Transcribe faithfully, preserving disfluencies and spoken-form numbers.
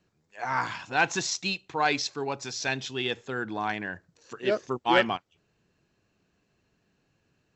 ah, that's a steep price for what's essentially a third liner for, yep, for my yep. money.